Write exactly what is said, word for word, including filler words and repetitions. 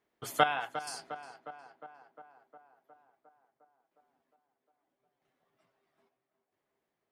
Facts.